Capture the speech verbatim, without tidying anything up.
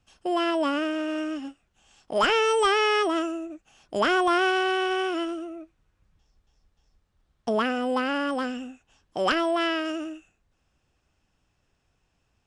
La la, la la la, la la, la la la, la la.